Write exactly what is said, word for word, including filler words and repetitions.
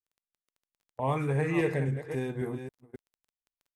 اه اللي هي كانت بيقول